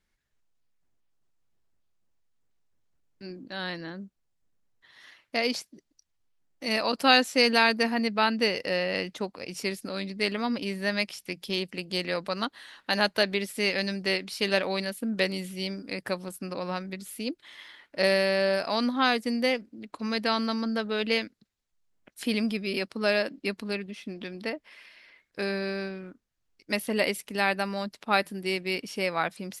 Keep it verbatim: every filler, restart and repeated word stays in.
Hı, aynen. Ya işte E, o tarz şeylerde hani ben de e, çok içerisinde oyuncu değilim ama izlemek işte keyifli geliyor bana. Hani hatta birisi önümde bir şeyler oynasın ben izleyeyim e, kafasında olan birisiyim. E, onun haricinde komedi anlamında böyle film gibi yapılara yapıları düşündüğümde e, mesela eskilerden Monty Python diye bir şey var film